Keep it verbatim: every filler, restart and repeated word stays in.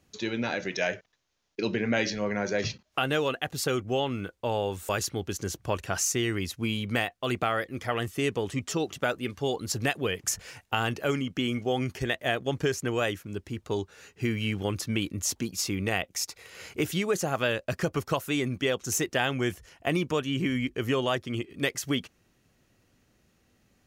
doing that every day, it'll be an amazing organisation. I know on episode one of my Small Business podcast series, we met Ollie Barrett and Caroline Theobald, who talked about the importance of networks and only being one connect, uh, one person away from the people who you want to meet and speak to next. If you were to have a, a cup of coffee and be able to sit down with anybody who of your liking next week,